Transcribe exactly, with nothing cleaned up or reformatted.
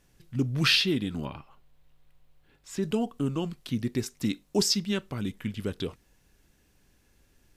Le boucher des Noirs. C'est donc un homme qui est détesté aussi bien par les cultivateurs